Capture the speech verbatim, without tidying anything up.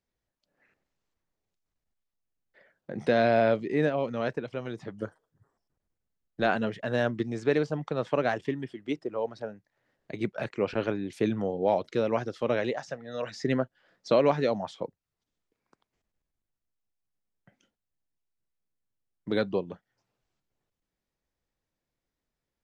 انت ايه نوع- نوعيات الافلام اللي تحبها؟ لا انا مش، انا بالنسبه لي مثلا ممكن اتفرج على الفيلم في البيت، اللي هو مثلا اجيب اكل واشغل الفيلم واقعد كده لوحدي اتفرج عليه، احسن من ان انا اروح السينما سواء لوحدي او مع اصحابي. بجد والله.